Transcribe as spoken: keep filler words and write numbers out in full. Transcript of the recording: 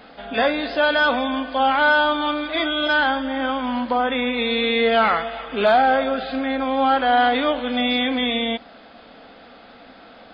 ليس لهم طعام إلا من ضريع لا يسمن ولا يغني من